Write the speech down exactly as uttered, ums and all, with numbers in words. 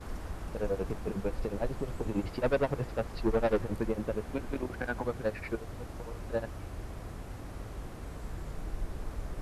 eh, che potrebbero essere vari superpoteri, sia per la prestazione, ad esempio diventare super veloce come Flash, super forte,